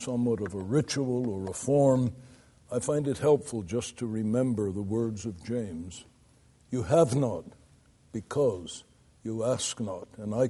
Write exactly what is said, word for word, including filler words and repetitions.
somewhat of a ritual or a form, I find it helpful just to remember the words of James. You have not because you ask not. And I